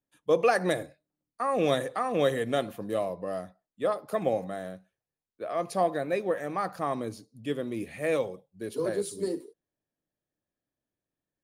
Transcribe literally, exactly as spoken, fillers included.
But black men, I don't want I don't want to hear nothing from y'all, bro. Y'all, come on, man. I'm talking. They were in my comments giving me hell this Georgia past Smith. week.